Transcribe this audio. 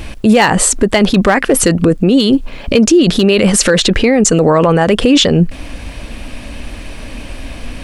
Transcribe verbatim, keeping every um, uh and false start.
Yes, but then he breakfasted with me. Indeed, he made it his first appearance in the world on that occasion.